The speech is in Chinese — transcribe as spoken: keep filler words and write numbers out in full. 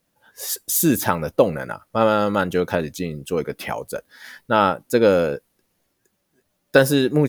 市场的动能啊，慢慢慢慢就开始进行做一个调整。那这个，但是目